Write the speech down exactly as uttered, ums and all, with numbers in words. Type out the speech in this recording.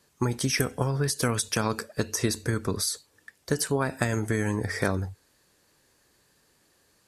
My teacher always throws chalk at his pupils. That's why I am wearing a helmet.